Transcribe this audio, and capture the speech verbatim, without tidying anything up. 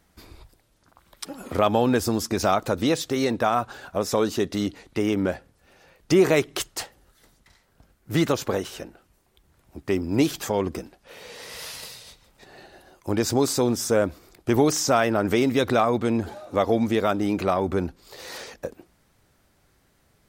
Ramones uns gesagt hat. Wir stehen da als solche, die dem direkt widersprechen und dem nicht folgen. Und es muss uns äh, bewusst sein, an wen wir glauben, warum wir an ihn glauben.